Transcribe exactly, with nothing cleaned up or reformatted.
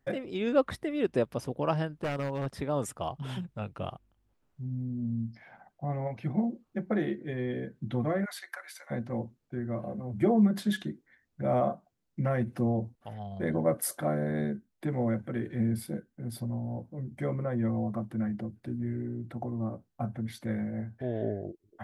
で留学してみるとやっぱそこら辺ってあの違うんですか？うん、なんか。うん、あの基本、やっぱり、えー土台がしっかりしてないと、っていうか、あの業務知識がないと、あ英語あ、が使えても、やっぱり、えーせその業務内容が分かってないとっていうところがあったりして、おお、